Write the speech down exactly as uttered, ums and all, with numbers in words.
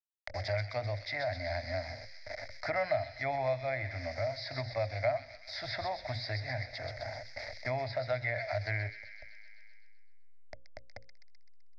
보잘것없지 아니하냐. 그러나 여호와가 이르노라 스룹바벨아 스스로 굳세게 할지어다. 여호사닥의 아들